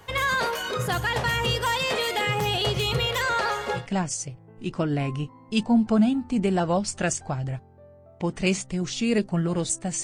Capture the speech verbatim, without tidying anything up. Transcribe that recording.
Classe, i colleghi, i componenti della vostra squadra. Potreste uscire con loro stasera.